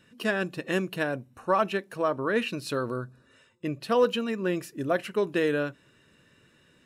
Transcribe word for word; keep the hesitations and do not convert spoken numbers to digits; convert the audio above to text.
C A D to M C A D project collaboration server intelligently links electrical data